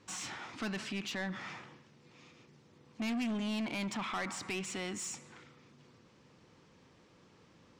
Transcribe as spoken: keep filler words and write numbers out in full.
for the future. May we lean into hard spaces